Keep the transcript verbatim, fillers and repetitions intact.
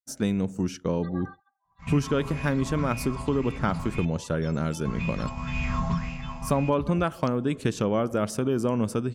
اصل این نوع فروشگاه بود. فروشگاهی که همیشه محصول خود با تخفیف مشتریان عرضه میکنن. سام والتون در خانواده کشاورز در سال هزار و نهصد و